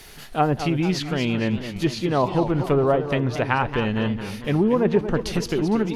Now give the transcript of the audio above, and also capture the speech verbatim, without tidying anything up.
on a T V screen and just, you know, hoping for the right things to happen. And, and we want to just participate. We want to be